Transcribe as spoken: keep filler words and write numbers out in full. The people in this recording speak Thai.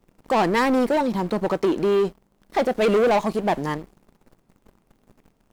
ก่อนหน้านี้ก็ยังทำตัวปกติดีใครจะไปรู้แล้วเขาคิดแบบนั้น